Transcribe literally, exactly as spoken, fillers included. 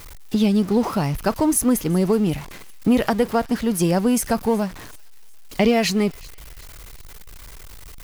«Я не глухая. В каком смысле моего мира? Мир адекватных людей, а вы из какого?» Ряженый